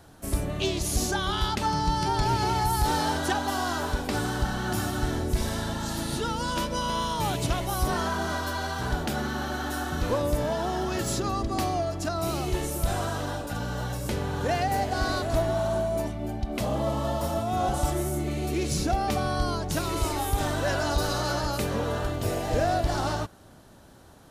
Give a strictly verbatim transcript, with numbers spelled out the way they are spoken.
Isama Tama Sumo Tama Oh Isumo Tama Elako Isama Tama Elako